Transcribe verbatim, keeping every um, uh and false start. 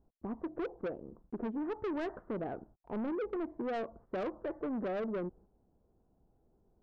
that's a good thing, because you have to work for them. And then you're going to feel so freaking good when